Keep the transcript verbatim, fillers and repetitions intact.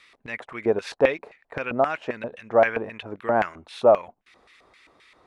Next we get a stake, cut a notch in it, and drive it into the ground, so.